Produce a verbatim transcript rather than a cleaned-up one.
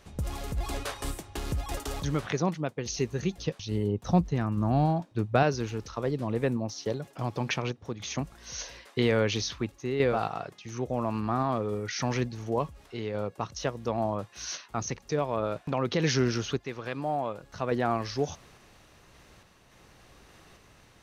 Je me présente, je m'appelle Cédric, j'ai trente et un ans. De base, je travaillais dans l'événementiel en tant que chargé de production. Et euh, j'ai souhaité, euh, bah, du jour au lendemain, euh, changer de voie et euh, partir dans euh, un secteur euh, dans lequel je, je souhaitais vraiment euh, travailler un jour.